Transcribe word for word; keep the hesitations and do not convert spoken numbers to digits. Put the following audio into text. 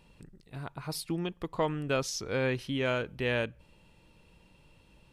Hast du mitbekommen, dass äh, hier der